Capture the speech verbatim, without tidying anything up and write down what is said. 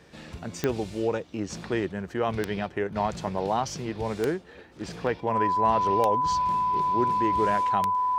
until the water is cleared. And if you are moving up here at night time, the last thing you'd want to do is collect one of these larger logs. It wouldn't be a good outcome